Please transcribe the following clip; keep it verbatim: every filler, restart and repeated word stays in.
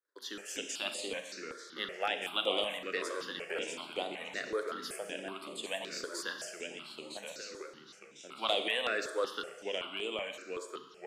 to success in life, let alone in business and in personal development. Networking is fundamental to any success. What I realized was that what I realized was that